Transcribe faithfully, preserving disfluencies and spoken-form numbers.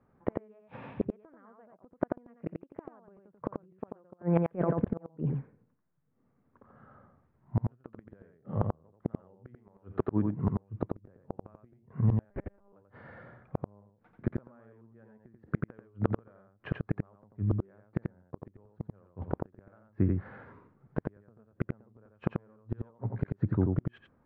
Je to naozaj opodstatnená kritika, alebo je to skôr výsledok nejakej ropnej lobby? Môže to byť aj ropná lobby, môže to byť, môže to byť aj obavy nejaké, ale keď sa ma aj ľudia niekedy spýtajú, že dobrá, čo ty mal tom, keď budú jazdené po tých osem rokoch, po tej garancii, tak ja sa zase pýtam, dobrá, čo je rozdiel, keď si kúpiš